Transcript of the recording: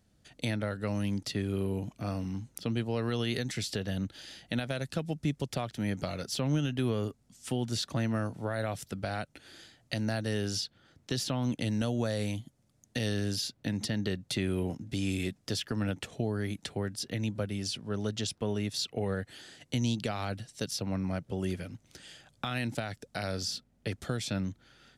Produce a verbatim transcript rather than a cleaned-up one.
and are going to, um, some people are really interested in. And I've had a couple people talk to me about it. So I'm going to do a full disclaimer right off the bat, and that is this song in no way is intended to be discriminatory towards anybody's religious beliefs or any God that someone might believe in. I, in fact, as a person